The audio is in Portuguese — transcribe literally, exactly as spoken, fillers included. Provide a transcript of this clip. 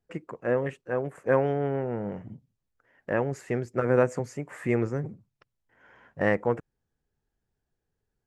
que co- é um, é um, é um, é uns filmes, na verdade são cinco filmes, né? É, conta